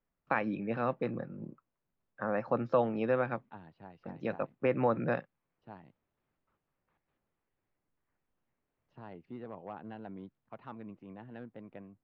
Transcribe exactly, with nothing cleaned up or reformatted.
ฝ่ายหญิงเนี่ยเขาก็เป็นเหมือนอะไรคนทรงอย่างนี้ด้วยป่ะครับอ่าใช่เหมือนเกี่ยวใช่ใช่กับเวทมนต์ด้วยใช่ใช่พี่จะบอกว่านั่นแหละมีเขาทำกันจริงๆนะแล้วมันเป็นกัน